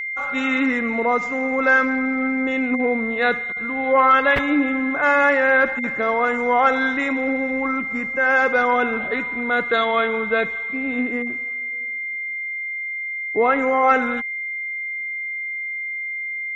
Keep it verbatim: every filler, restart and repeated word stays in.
فيهم رسولا منهم يتلو عليهم آياتك ويعلمهم الكتاب والحكمة ويزكيهم ويعلمهم